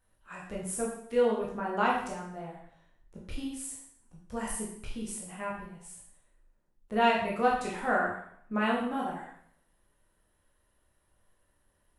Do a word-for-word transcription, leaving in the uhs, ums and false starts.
I've been so filled with my life down there, the peace, the blessed peace and happiness, that I have neglected her, my own mother.